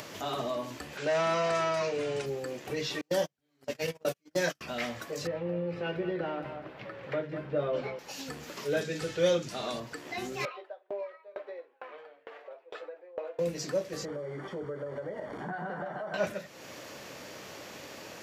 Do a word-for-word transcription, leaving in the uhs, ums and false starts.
Oo. ng presyo niya saka yung laki niya. Oo. Kasi ang sabi nila budget daw eleven to twelve. Oo. Nakita ko thirteen. Tapos sinabi wala kong disigot kasi mga YouTuber lang kami.